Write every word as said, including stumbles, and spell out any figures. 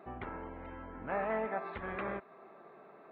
내 가슴